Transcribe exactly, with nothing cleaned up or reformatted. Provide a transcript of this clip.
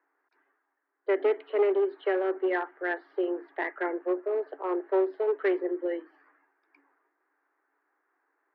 The Dead Kennedys Jello Biafra sings background vocals on Folsom Prison Blues.